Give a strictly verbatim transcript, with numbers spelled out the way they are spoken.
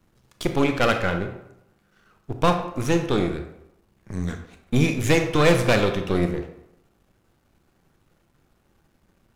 και πολύ καλά κάνει, ο ΠΑΟΚ δεν το είδε. Ναι. Ή δεν το έβγαλε ότι το είδε.